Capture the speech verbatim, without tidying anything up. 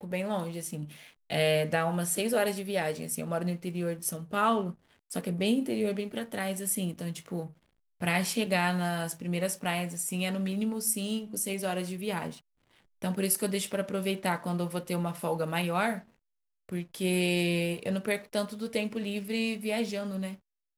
bem longe, assim. É, dá umas seis horas de viagem, assim. Eu moro no interior de São Paulo, só que é bem interior, bem pra trás, assim. Então, tipo, pra chegar nas primeiras praias, assim, é no mínimo cinco, seis horas de viagem. Então, por isso que eu deixo pra aproveitar quando eu vou ter uma folga maior, porque eu não perco tanto do tempo livre viajando, né?